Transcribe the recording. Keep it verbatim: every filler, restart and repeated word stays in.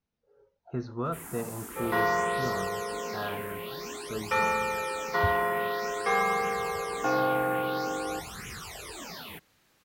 His work there included Sion and Braveheart.